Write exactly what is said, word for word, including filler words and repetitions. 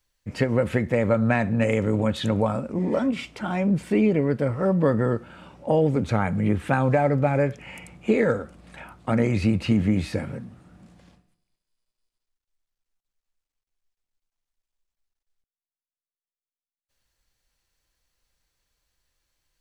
Terrific. They have a matinee every once in a while. Lunchtime theater at the Herberger all the time. And you found out about it here on A Z T V seven.